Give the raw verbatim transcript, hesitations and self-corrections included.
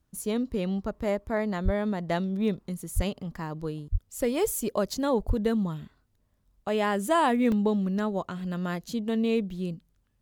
Siempem pɛpɛɛpɛr na mmarima dam wiem nsesɛn nkaabɔ yi. Sɛ yesi ɔkyena okuda mu a, ɔyɛ adze a wimbɔ mu na wɔ ahanamakye dɔn ebien.